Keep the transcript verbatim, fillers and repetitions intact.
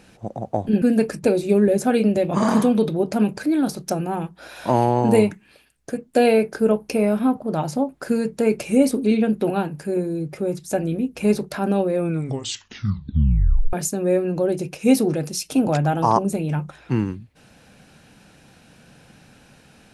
어, 어, 응, 근데 그때가 이제 열네 살인데 막 그 어. 정도도 못하면 큰일 났었잖아. 근데 어, 그때 그렇게 하고 나서 그때 계속 일 년 동안 그 교회 집사님이 계속 단어 외우는 거, 시- 말씀 외우는 거를 이제 계속 우리한테 시킨 거야, 나랑 아, 동생이랑. 음.